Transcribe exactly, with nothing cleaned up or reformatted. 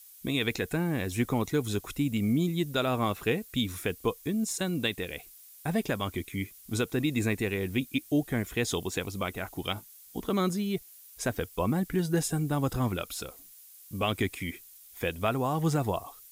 Mais avec le temps, à ce vieux compte-là vous a coûté des milliers de dollars en frais, puis vous ne faites pas une scène d'intérêt. Avec la Banque Q, vous obtenez des intérêts élevés et aucun frais sur vos services bancaires courants. Autrement dit, ça fait pas mal plus de scènes dans votre enveloppe, ça. Banque Q, faites valoir vos avoirs.